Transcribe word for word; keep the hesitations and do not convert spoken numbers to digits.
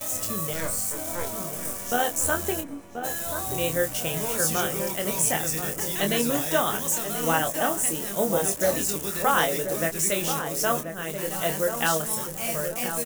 It's too narrow. But something but something made her change her mind and accept, and they moved on, while Elsie, almost ready to cry with the vexation, felt behind Edward Allison for